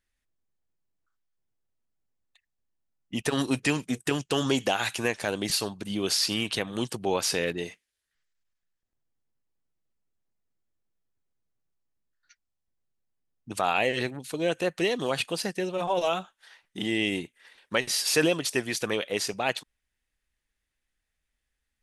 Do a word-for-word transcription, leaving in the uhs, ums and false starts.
E tem um, tem um, e tem um tom meio dark, né, cara? Meio sombrio, assim, que é muito boa a série. Vai, foi ganhar até prêmio, eu acho que com certeza vai rolar. E... Mas você lembra de ter visto também esse Batman?